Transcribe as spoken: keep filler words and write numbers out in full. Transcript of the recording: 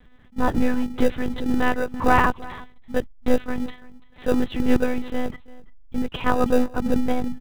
Not merely different in the matter of craft, but different, so Mister Newberry said, in the caliber of the men.